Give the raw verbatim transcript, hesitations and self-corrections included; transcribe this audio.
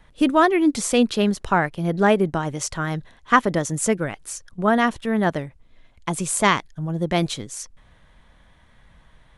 He'd wandered into Saint James Park and had lighted by this time half a dozen cigarettes, one after another, as he sat on one of the benches.